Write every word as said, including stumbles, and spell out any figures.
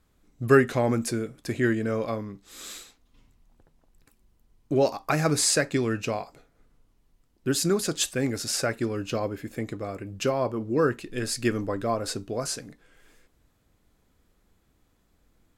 very common to, to hear, you know, um, well, I have a secular job. There's no such thing as a secular job if you think about it. Job at work is given by God as a blessing.